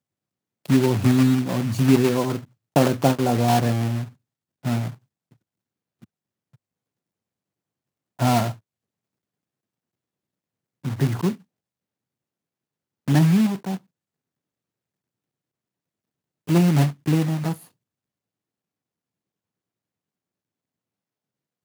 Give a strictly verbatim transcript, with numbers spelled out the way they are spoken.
कि वो हींग और जीरे और तड़का लगा रहे हैं। हाँ, हाँ, बिल्कुल, नहीं होता। प्लेन है, प्लेन है बस।